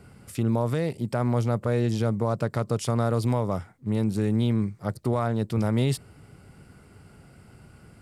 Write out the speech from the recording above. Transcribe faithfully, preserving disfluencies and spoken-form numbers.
filmowy i tam można powiedzieć, że była taka toczona rozmowa między nim aktualnie tu na miejscu